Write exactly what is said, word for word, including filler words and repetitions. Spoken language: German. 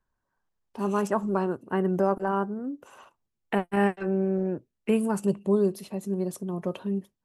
Da war ich auch bei einem Burgerladen. Ähm, irgendwas mit Bulls. Ich weiß nicht mehr, wie das genau dort heißt.